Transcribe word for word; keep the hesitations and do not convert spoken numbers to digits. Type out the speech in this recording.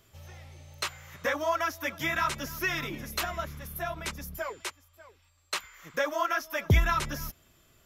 They want us to get out the city. Just tell us, just tell me, just tell. They want us to get out the city.